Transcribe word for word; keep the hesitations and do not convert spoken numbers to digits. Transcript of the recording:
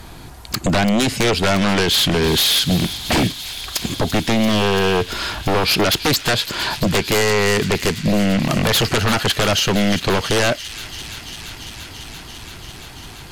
dan inicios, dan les, les un poquitín eh, los, las pistas de que, de que mm, esos personajes que ahora son mitología